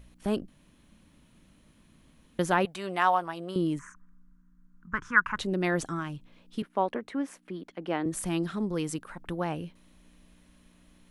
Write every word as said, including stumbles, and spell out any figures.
Thank as I do now on my knees. But here, catching the mayor's eye, he faltered to his feet again, saying humbly as he crept away,